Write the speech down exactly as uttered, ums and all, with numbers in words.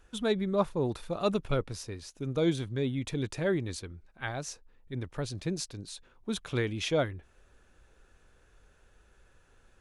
may be muffled for other purposes than those of mere utilitarianism, as, in the present instance, was clearly shown.